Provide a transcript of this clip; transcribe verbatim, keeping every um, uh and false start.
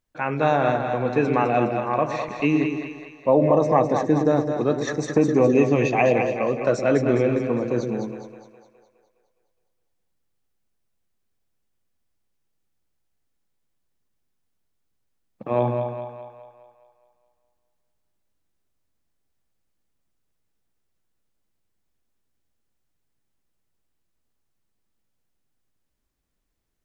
عندها روماتيزم على القلب، ما اعرفش ايه. فاول مره اسمع التشخيص ده، وده تشخيص طبي ولا ايه؟ فمش عارف، فقلت اسالك بما انك روماتيزم. اه.